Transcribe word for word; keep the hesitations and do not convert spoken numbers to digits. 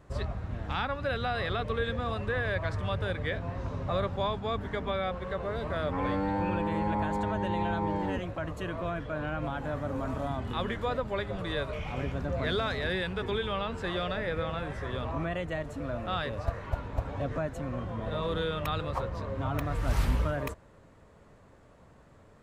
ஆரம்பத்தில் எல்லா எல்லா தொழிலுமே வந்து கஷ்டமாக தான் இருக்குது. அப்புறம் போக போக பிக்கப்பாக பிக்கப்பாக உங்களுக்கு இதில் கஷ்டமாக தெரியலைங்களா? நம்ம இன்ஜினியரிங் படிச்சிருக்கோம், இப்போ என்னால் மாட்டு வியாபாரம் பண்ணுறோம். அப்படி பார்த்தா பிழைக்க முடியாது. அப்படி பார்த்தா எல்லா எந்த தொழில் வேணாலும் செய்யணும், எது வேணாலும் இது செய்யணும். மேரேஜ் ஆயிடுச்சுங்களா? ஆ ஆயிடுச்சு. எப்போ ஆச்சுங்க உங்களுக்கு? ஒரு நாலு மாதம் ஆச்சு. நாலு மாதம் ஆச்சு. இப்போ